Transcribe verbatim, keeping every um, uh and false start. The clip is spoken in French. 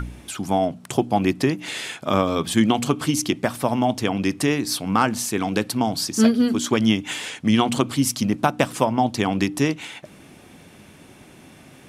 souvent trop endettés. Euh, une entreprise qui est performante et endettée, son mal, c'est l'endettement. C'est ça mm-hmm. qu'il faut soigner. Mais une entreprise qui n'est pas performante et endettée,